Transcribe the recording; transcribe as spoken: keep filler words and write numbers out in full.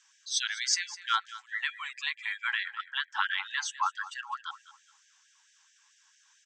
सुरवीचे उपरांत फुडले वळीतले खेळगडे आपल्या थारायिल्ल्या सुवातांचेर वतात.